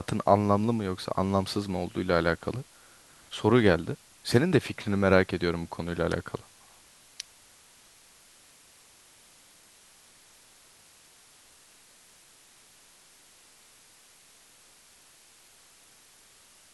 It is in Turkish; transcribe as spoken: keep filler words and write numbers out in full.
hayatın anlamlı mı yoksa anlamsız mı olduğuyla alakalı soru geldi. Senin de fikrini merak ediyorum bu konuyla alakalı.